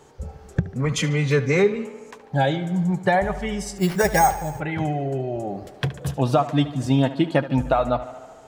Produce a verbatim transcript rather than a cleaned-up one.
O multimídia dele. Aí, interno, eu fiz isso daqui. Ah, comprei o, os apliquezinhos aqui, que é pintado na